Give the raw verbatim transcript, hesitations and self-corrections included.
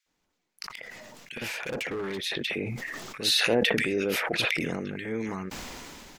The Federate City was said to be the first to be on the new month.